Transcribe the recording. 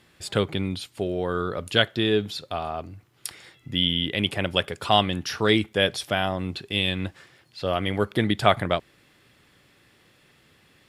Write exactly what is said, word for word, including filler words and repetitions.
tokens for objectives, um, the any kind of like a common trait that's found in. So, I mean, we're going to be talking about